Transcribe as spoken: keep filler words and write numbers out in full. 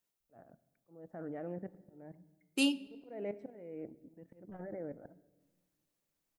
Claro, como desarrollaron ese personaje. Sí, Solo por el hecho de, de ser madre, ¿verdad?